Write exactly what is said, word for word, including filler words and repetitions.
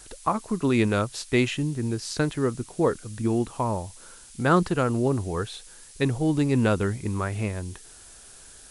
but awkwardly enough stationed in the center of the court of the old hall, mounted on one horse and holding another in my hand.